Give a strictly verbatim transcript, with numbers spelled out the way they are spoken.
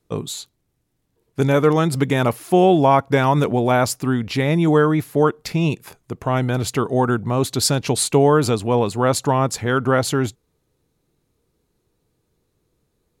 The Netherlands began a full lockdown that will last through January fourteenth. The Prime Minister ordered most essential stores, as well as restaurants, hairdressers,